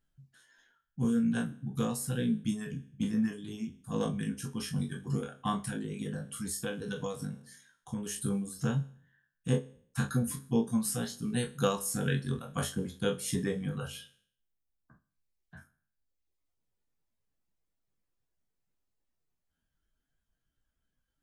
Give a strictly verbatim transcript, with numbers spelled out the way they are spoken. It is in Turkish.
O yönden bu Galatasaray'ın bilinir, bilinirliği falan benim çok hoşuma gidiyor. Buraya Antalya'ya gelen turistlerle de bazen konuştuğumuzda hep takım futbol konusu açtığında hep Galatasaray diyorlar. Başka bir, bir şey demiyorlar.